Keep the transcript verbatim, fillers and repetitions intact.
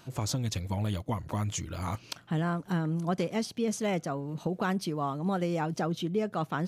發生嘅情況咧，又關唔關注啦嚇？係啦，誒、嗯，我哋 S B S 咧就好關注喎。咁我哋有就住呢一個反